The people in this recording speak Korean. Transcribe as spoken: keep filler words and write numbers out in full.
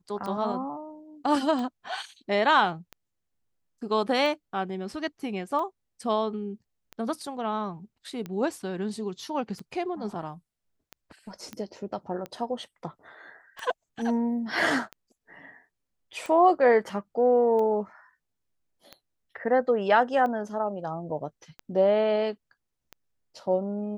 저쪽 하나. 아, 애랑 그거 돼? 아니면 소개팅에서 전 남자친구랑 혹시 뭐 했어요? 이런 식으로 추억을 계속 캐묻는 아, 사람. 와, 진짜 둘 다 발로 차고 싶다. 음, 추억을 자꾸 그래도 이야기하는 사람이 나은 것 같아. 내 전